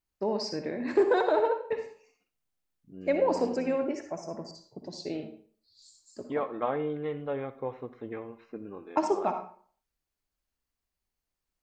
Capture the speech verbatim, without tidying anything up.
どうするうえ、もう卒ーん。業ですか、そろ、今年といや、か。来年大学は卒業するのあ、で、まあ、そっか。